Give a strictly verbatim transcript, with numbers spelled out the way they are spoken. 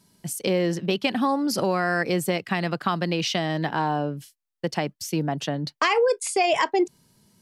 is vacant homes, or is it kind of a combination of the types you mentioned? I would say up until